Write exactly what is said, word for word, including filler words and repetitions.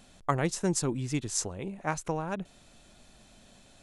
"Are knights then so easy to slay?" asked the lad.